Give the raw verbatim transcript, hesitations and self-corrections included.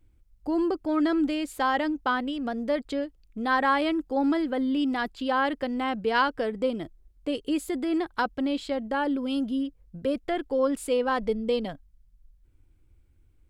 कुंभकोणम दे सारंगपानी मंदर च, नारायण कोमलवल्ली नाच्जियार कन्नै ब्याह् करदे न ते इस दिन अपने शरधालुएं गी बेह्तर कोल सेवा दिंदे न।